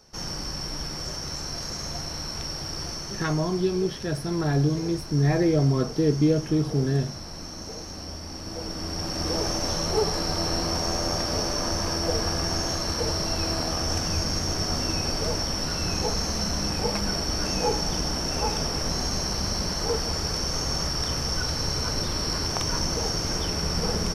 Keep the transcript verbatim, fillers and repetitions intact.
تمام یه موش که اصلا معلوم نیست نره یا ماده بیا توی خونه.